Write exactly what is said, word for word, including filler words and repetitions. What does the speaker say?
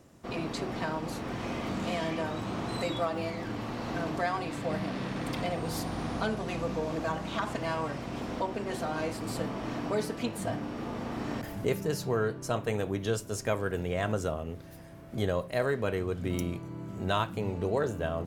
eighty-two pounds, and um, they brought in a brownie for him, and it was unbelievable. In about half an hour, he opened his eyes and said, "Where's the pizza?" If this were something that we just discovered in the Amazon, you know, everybody would be knocking doors down.